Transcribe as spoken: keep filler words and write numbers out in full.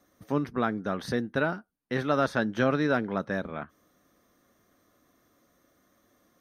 El fons blanc del centre és la de Sant Jordi d'Anglaterra.